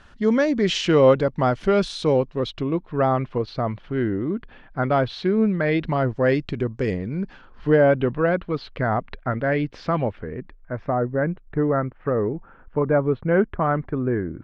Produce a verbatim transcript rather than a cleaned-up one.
You may be sure that my first thought was to look round for some food, and I soon made my way to the bin, where the bread was kept, and ate some of it as I went to and fro, for there was no time to lose.